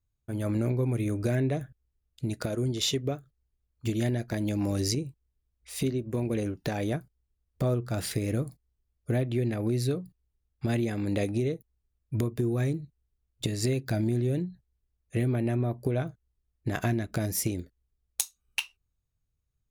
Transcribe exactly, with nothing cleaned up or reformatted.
Munonga omuri Uganda ni Karungi Shiba, Juliana Kanyomozi, Philip Bongole Lutaya, Paul Kafeero, Radio na Wizo, Mariam Ndagire, Bobby Wine, Jose Chameleon, Rema Namakula na Anna Kansiime.